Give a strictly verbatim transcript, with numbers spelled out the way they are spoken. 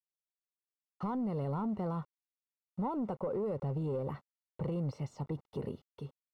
Hannele Lampela, montako yötä vielä, prinsessa Pikkiriikki.